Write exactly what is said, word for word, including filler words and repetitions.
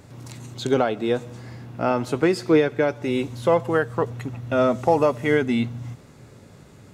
It's a good idea. Um, so basically I've got the software uh, pulled up here, the